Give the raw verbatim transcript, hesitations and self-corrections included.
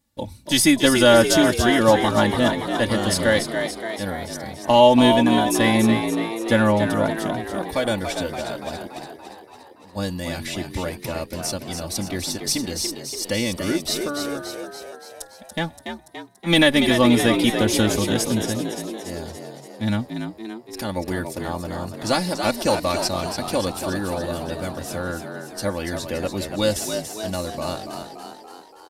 Do you see there was a two or three year old behind him that hit the scrape? Interesting. All moving in that same general direction. I don't quite understood that. Like when they actually break up, and some, you know, some deer seem to stay in groups for. Yeah. I mean, I think as long as they keep their social distancing. Yeah. You know, it's kind of a weird phenomenon. Because I have I've killed bucks on. I killed a three year old on November third several years ago. That was with another buck.